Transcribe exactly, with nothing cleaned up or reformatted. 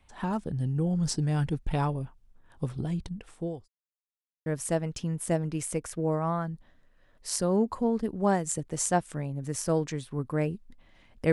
have an enormous amount of power, of latent force. Of seventeen seventy-six wore on. So cold it was that the suffering of the soldiers were great.